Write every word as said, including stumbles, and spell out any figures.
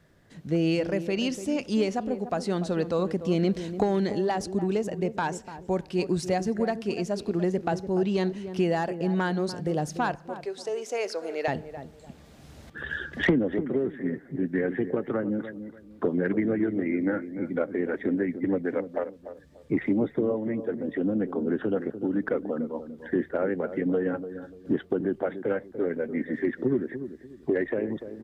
de referirse y esa preocupación sobre todo que tienen con las curules de paz, porque usted asegura que esas curules de paz podrían quedar en manos de las FARC. ¿Por qué usted dice eso, general? Sí, nosotros eh, desde hace cuatro años con Ervin Hoyos Medina y la Federación de Víctimas de la FARC hicimos toda una intervención en el Congreso de la República cuando se estaba debatiendo ya después del fast track de las dieciséis curules. Y ahí sabemos